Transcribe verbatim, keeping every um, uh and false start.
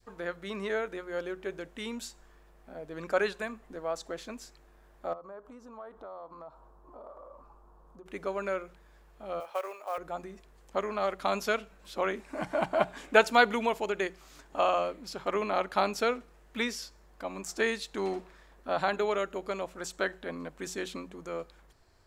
They have been here, they have evaluated the teams, uh, they've encouraged them, they've asked questions. Uh, may I please invite um, uh, Deputy Governor uh, Harun R. Gandhi, Harun R. Khan sir, sorry, that's my bloomer for the day. Uh, Mister Harun R. Khan sir, please come on stage to uh, hand over a token of respect and appreciation to the